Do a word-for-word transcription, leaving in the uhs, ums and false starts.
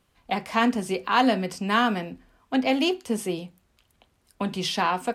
Er kannte sie alle mit Namen und er liebte sie. Und die Schafe